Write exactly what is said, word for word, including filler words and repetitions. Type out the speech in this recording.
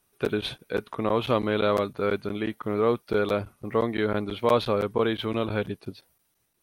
Twitteris, et kuna osa meeleavaldajaid on liikunud raudteele, on rongiühendus Vaasa ja Pori suunal häiritud.